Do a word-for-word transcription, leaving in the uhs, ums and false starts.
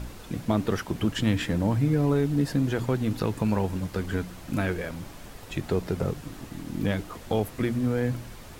Mám trošku tučnejšie nohy, ale myslím, že chodím celkom rovno, takže neviem, či to teda nejak ovplyvňuje